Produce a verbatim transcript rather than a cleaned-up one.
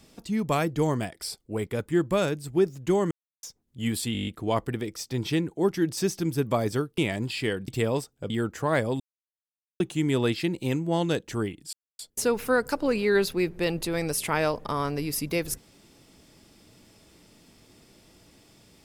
Brought to you by Dormex. Wake up your buds with Dormex. U C Cooperative Extension, Orchard Systems Advisor, and share details of your trial accumulation in walnut trees. So for a couple of years, we've been doing this trial on the U C Davis